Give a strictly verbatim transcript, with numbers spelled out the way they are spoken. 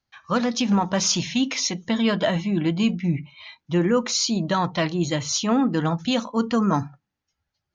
Relativement pacifique, cette période a vu le début de l'occidentalisation de l'Empire ottoman.